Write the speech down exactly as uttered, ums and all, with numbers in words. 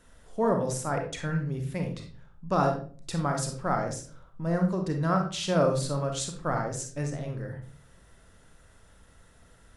Horrible sight turned me faint, but, to my surprise, my uncle did not show so much surprise as anger.